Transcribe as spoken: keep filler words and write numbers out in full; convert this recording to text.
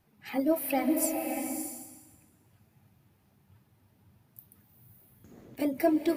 Hello, friends. Welcome to